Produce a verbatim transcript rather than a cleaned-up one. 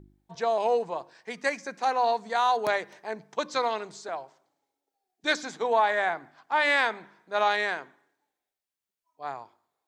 Jehovah. He takes the title of Yahweh and puts it on himself. This is who I am. I am that I am. Wow.